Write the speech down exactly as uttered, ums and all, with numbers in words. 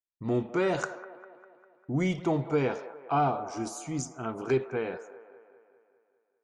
Mon père? Oui, ton père. Ah! je suis un vrai père.